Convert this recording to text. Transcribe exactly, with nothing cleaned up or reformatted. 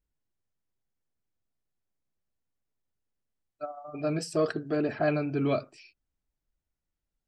ده لسه واخد بالي حالا دلوقتي.